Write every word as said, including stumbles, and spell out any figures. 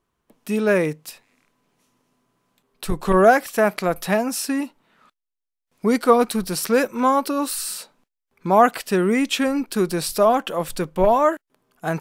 delete. To correct that latency, we go to the slip modus, mark the region to the start of the bar and